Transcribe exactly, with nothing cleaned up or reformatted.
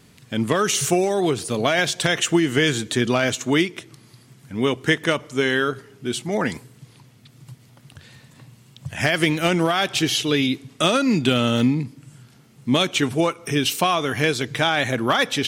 And verse four was the last text we visited last week, and we'll pick up there this morning. Having unrighteously undone much of what his father Hezekiah had righteously